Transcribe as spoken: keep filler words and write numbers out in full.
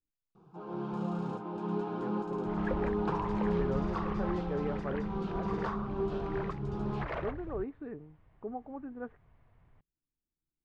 No sabía que había varios finales. ¿Dónde lo dicen? ¿Cómo, cómo te enteras